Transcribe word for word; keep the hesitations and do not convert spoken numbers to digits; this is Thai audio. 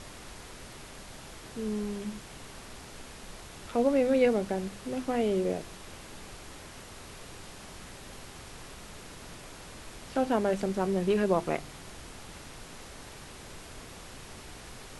อืมเขาก็มีไม่เยอะเหมือนกันไม่ค่อยแบบชอบทำอะไรซ้ำๆอย่างที่เคยบอกแหละ